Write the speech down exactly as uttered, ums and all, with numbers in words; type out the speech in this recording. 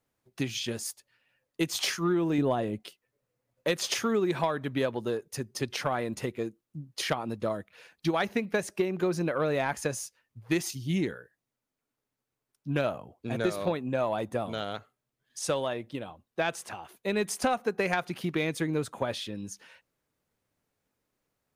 there's just it's truly like it's truly hard to be able to to to try and take a shot in the dark. Do I think this game goes into early access this year? No. At no. this point, no, I don't. Nah. So, like, you know, that's tough. And it's tough that they have to keep answering those questions.